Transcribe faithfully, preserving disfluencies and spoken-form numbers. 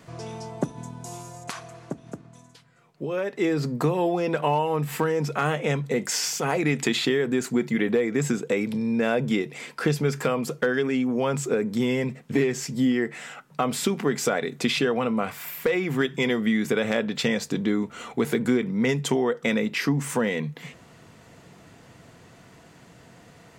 What is going on, friends? I am excited to share this with you today. This is a nugget. Christmas comes early once again this year. I'm super excited to share one of my favorite interviews that I had the chance to do with a good mentor and a true friend.